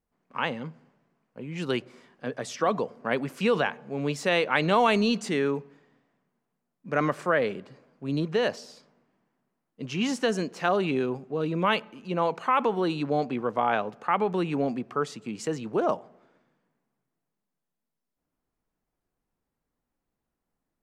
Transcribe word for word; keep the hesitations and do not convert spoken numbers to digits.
I am. I usually, I, I struggle, right? We feel that when we say, I know I need to, but I'm afraid. We need this. And Jesus doesn't tell you, well, you might, you know, probably you won't be reviled. Probably you won't be persecuted. He says you will.